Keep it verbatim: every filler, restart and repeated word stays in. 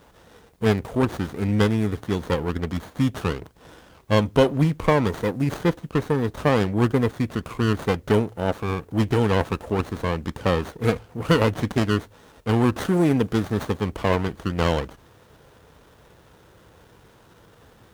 and courses in many of the fields that we're going to be featuring. Um, but we promise at least fifty percent of the time we're going to feature careers that don't offer, we don't offer courses on, because we're educators and we're truly in the business of empowerment through knowledge.